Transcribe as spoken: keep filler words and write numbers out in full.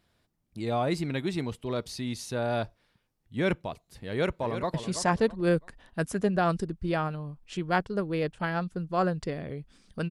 ja esimene küsimus tuleb siis äh, Jörpalt. Ja Jörpal on kaks... She sat at work and sitting down to the piano. She rattled away a triumphant voluntary when